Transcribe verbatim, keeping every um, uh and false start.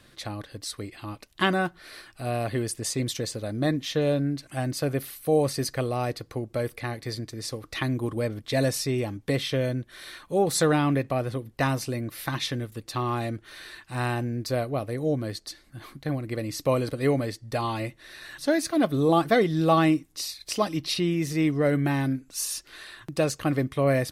childhood sweetheart Anna, uh, who is the seamstress that I mentioned. And so the forces collide to pull both characters into this sort of tangled web of jealousy, ambition, all surrounded by the sort of dazzling fashion of the time. And, uh, well, they almost, I don't want to give any spoilers, but they almost die. So it's kind of light, very light, slightly cheesy romance. It does kind of employ a